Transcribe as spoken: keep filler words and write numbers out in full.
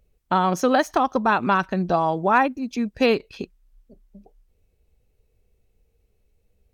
Um, so let's talk about Mackendal. Why did you pick